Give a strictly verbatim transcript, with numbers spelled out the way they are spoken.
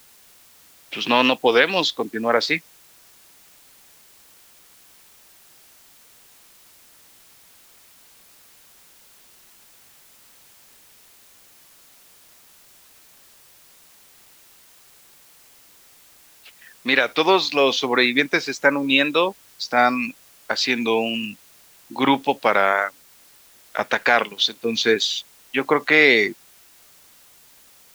pues no, no podemos continuar así. Mira, todos los sobrevivientes se están uniendo, están haciendo un grupo para atacarlos. Entonces, yo creo que